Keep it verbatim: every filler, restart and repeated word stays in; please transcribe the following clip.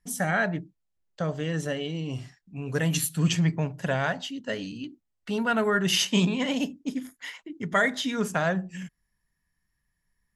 Sabe, talvez aí um grande estúdio me contrate, e daí pimba na gorduchinha e, e, e partiu, sabe?